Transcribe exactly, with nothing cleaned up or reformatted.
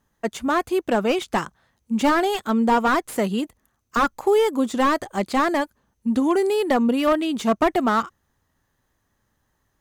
કચ્છમાંથી પ્રવેશતાં જાણે અમદાવાદ સહિત આખું ય ગુજરાત અચાનક ધૂળની ડમરીઓની ઝપટમાં